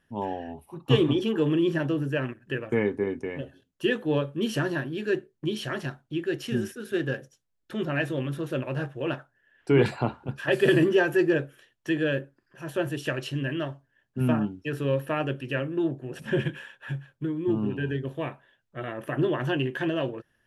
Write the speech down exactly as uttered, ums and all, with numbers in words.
哦，电影明星给我们的印象都是这样的，对吧？对对对，呃结果你想想，一个你想想，一个七十嗯，四岁的，通常来说我们说是老太婆了，对你啊，还跟人家这个这个，她算是小情人了，发嗯就说发的比较露骨的露露骨的这嗯个话，呃，反正网上你看得到我。